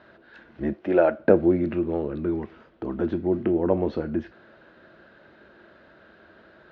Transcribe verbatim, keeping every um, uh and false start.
நெத்தியில் அட்டை போய்கிட்டு இருக்கோம், கண்டு தொடச்சி போட்டு உடம்ப அடிச்சு